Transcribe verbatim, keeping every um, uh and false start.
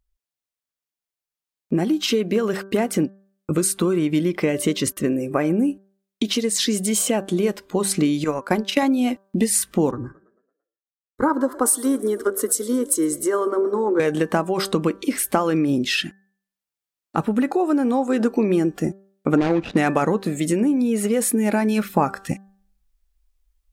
Наличие белых пятен в истории Великой Отечественной войны и через шестьдесят лет после ее окончания бесспорно. Правда, в последние двадцатилетия сделано многое для того, чтобы их стало меньше. Опубликованы новые документы, в научный оборот введены неизвестные ранее факты.